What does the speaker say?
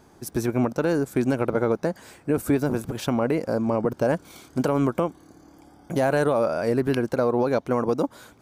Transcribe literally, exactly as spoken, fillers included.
Specification ಮಾಡ್ತಾರೆ, ಫೀಸ್ನ ಕಟ್ಟಬೇಕಾಗುತ್ತೆ. ಇದು ಫೀಸ್ನ ಸ್ಪೆಸಿಫಿಕೇಷನ್ ಮಾಡಿ ಮಾಡಿಬಿಡ್ತಾರೆ. ನಂತರ ಬಂದುಬಿಟ್ಟು ಯಾರ್ಯಾರು ಎಲಿಜಿಬಲ್ ಇರ್ತಾರೆ ಅವ್ರು ಹೋಗಿ ಅಪ್ಲೈ ಮಾಡ್ಬೋದು.